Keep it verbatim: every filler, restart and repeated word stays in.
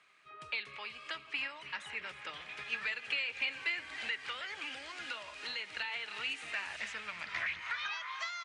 El Pollito Pío ha sido todo. Y ver que gente de todo el mundo le trae risa, eso es lo mejor.